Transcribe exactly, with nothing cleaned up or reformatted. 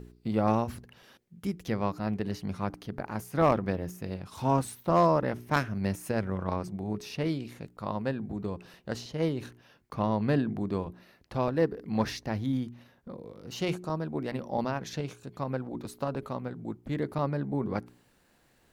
یافت، دید که واقعا دلش میخواد که به اسرار برسه، خواستار فهم سر و راز بود، شیخ کامل بود و یا شیخ کامل بود و طالب مشتهی. شیخ کامل بود یعنی عمر شیخ کامل بود، استاد کامل بود، پیر کامل بود و